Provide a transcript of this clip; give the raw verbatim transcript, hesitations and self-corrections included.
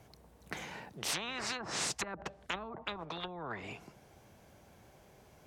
Jesus stepped out of glory